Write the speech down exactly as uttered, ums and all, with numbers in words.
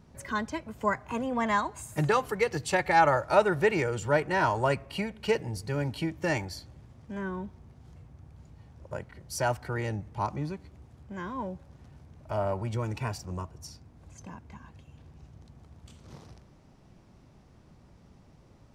content before anyone else. And don't forget to check out our other videos right now, like cute kittens doing cute things. No. Like South Korean pop music? No. Uh, we joined the cast of the Muppets. Stop talking.